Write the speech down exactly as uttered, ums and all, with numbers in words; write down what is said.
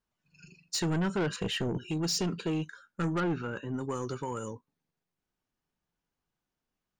To another official, he was simply a rover in the world of oil.